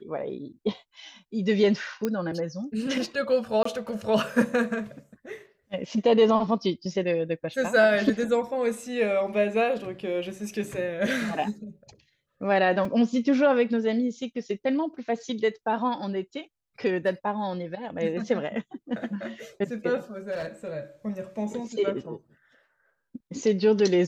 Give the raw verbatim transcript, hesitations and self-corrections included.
voilà, ils, ils deviennent fous dans la maison. Je te comprends, je te comprends. Si tu as des enfants, tu, tu sais de, de quoi je parle. C'est ça, j'ai des enfants aussi euh, en bas âge, donc euh, je sais ce que c'est. Voilà. Voilà, donc on se dit toujours avec nos amis ici que c'est tellement plus facile d'être parent en été que d'être parent en hiver, mais c'est vrai. C'est pas faux, c'est vrai, c'est vrai. En y repensant, c'est, c'est pas faux. C'est dur de les